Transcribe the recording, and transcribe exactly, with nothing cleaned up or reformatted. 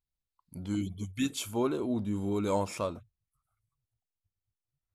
Du, du beach volley ou du volley en salle?